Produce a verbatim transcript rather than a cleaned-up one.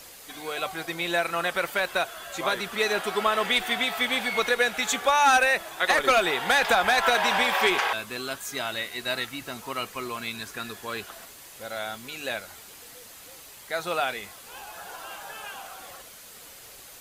La presa di Miller non è perfetta, ci Vai. va di piede il tucumano Biffi, Biffi, Biffi potrebbe anticipare, eccola, eccola lì. lì, meta, meta di Biffi del laziale e dare vita ancora al pallone, innescando poi per Miller. Casolari,